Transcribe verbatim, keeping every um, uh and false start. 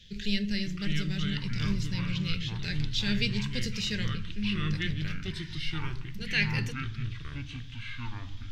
klienta jest bardzo ważna i to on jest najważniejszy, tak? Trzeba wiedzieć, po co to się robi. Trzeba wiedzieć, po co to się robi. No tak, to...